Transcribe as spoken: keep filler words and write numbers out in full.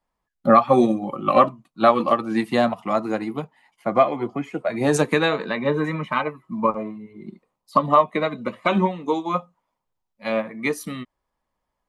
راحوا الأرض، لقوا الأرض دي فيها مخلوقات غريبة، فبقوا بيخشوا في أجهزة كده. الأجهزة دي مش عارف باي somehow كده بتدخلهم جوه آه، جسم